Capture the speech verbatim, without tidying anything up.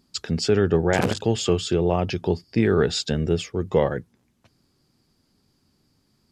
is considered a radical sociological theorist in this regard.